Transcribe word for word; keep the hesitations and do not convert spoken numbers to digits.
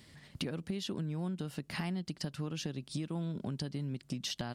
Die Europäische Union dürfe keine diktatorische Regierung unter den Mitgliedstaaten